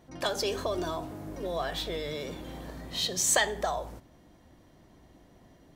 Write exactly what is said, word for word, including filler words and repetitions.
到最后呢，我是是三刀。